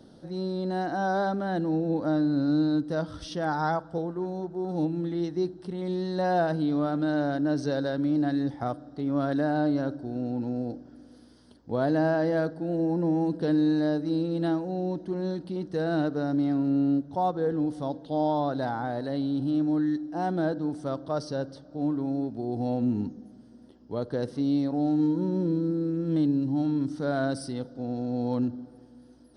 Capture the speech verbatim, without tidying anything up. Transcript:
الذين آمنوا أن تخشع قلوبهم لذكر الله وما نزل من الحق ولا يكونوا ولا يكونوا كالذين أوتوا الكتاب من قبل فطال عليهم الأمد فقست قلوبهم وكثير منهم فاسقون